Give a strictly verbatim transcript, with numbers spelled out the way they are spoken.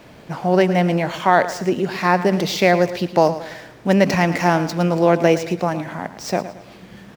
and holding them in your heart so that you have them to share with people when the time comes, when the Lord lays people on your heart. So